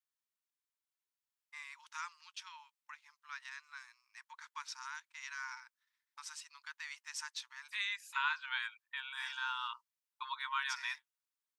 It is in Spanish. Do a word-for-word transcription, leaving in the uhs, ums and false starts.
Me gustaba mucho, por ejemplo, allá en, la- en épocas pasadas, que era, no sé si nunca te viste Satch Bell. Sí, Satchel, el de la... como que Sí, marioneta.